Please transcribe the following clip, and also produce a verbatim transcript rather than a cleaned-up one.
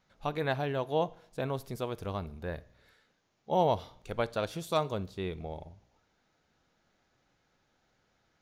확인을 하려고 샌호스팅 서버에 들어갔는데 어 개발자가 실수한 건지 뭐